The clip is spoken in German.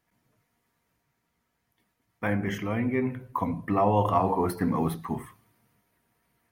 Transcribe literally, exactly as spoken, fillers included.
Beim Beschleunigen kommt blauer Rauch aus dem Auspuff.